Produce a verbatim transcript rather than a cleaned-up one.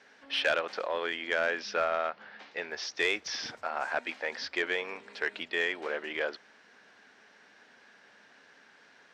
Shout out to all of you guys uh, in the States. Uh, happy Thanksgiving, Turkey Day, whatever you guys